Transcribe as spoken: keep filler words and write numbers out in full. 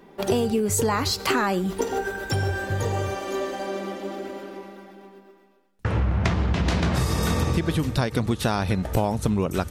เอ ยู สแลช ไทยที่ประชุมไทยกัมพูชาเห็นพ้องสำรวจหลัก